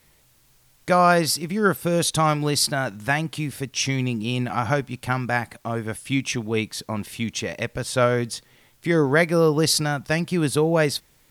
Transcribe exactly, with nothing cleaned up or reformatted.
Guys, if you're a first-time listener, thank you for tuning in. I hope you come back over future weeks on future episodes. If you're a regular listener, thank you as always